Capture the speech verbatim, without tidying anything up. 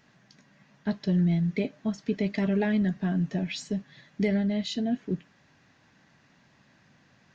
Attualmente ospita i Carolina Panthers della National Football League.